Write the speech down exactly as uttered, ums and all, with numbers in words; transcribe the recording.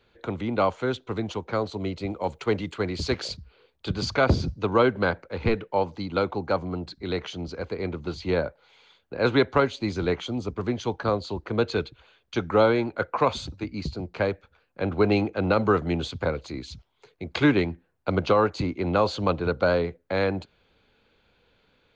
convened our first provincial council meeting of twenty twenty-six to discuss the roadmap ahead of the local government elections at the end of this year. As we approach these elections, the Provincial Council committed to growing across the Eastern Cape and winning a number of municipalities, including a majority in Nelson Mandela Bay and